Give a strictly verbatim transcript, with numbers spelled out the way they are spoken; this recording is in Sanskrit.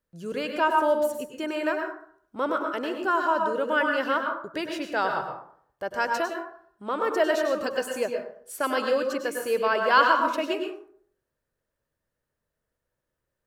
युरेका फोर्ब्स् इत्यनेन मम अनेकाः दूरवाण्यः उपेक्षिताः, तथा च मम जलशोधकस्य समयोचितसेवायाः विषये